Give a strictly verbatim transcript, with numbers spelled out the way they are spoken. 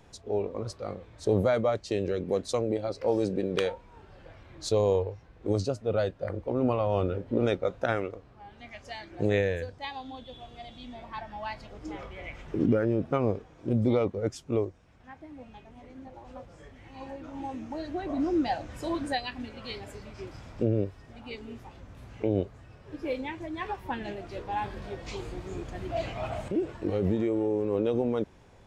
It's all, understand? So vibe had changed, right? But Songbe has always been there. So it was just the right time. Come to Malawan, come make a time. Yeah. So time I'm gonna be more hard to watch it time direct. But you know, you do go explode. Nothing more. Why why be no mel? So we say nga xamé liggéey nga ci liggéey. Mhm. Liggéey mu fa. Mhm. Ité ñaata ñaata fan la la jël bala nga jël ko bu ta liggéey. Ba vidéo no nekkuma